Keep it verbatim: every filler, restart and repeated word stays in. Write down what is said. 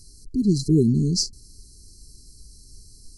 but he's very nice.